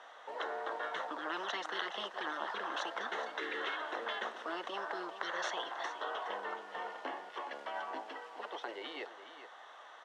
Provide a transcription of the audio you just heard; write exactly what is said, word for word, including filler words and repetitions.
Volvemos a estar aquí con la mejor música. Fue tiempo para Seid. Fotos al